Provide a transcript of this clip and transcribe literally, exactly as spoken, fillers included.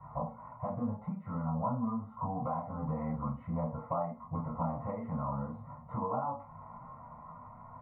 had been a teacher in a one-room school back in the days when she had to fight with the plantation owners to allow